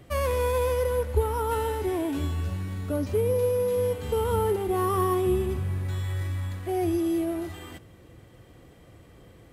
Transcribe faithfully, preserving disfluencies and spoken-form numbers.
Il cuore così volerai e io